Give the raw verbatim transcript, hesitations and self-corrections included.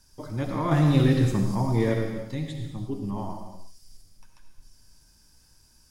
Net ôfhingje litte fan allegearre betingsten fan bûtenôf.